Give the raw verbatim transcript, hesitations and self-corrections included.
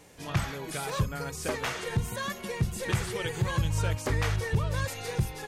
My little Gasha nine seven. This is for the grown and sexy.